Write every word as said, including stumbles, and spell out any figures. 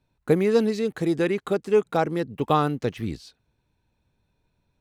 قمیضن ہٕنٛزِ خریدٲری خٲطرٕ کر مےٚ دُکان تجویز۔